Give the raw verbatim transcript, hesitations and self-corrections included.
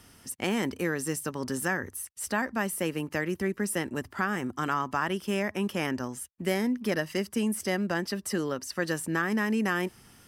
and irresistible desserts. Start by saving thirty-three percent with Prime on all body care and candles. Then get a fifteen stem bunch of tulips for just nine ninety-nine.